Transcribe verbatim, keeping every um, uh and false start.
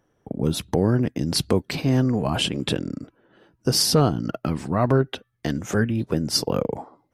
was born in Spokane, Washington, the son of Robert and Verdi Winslow.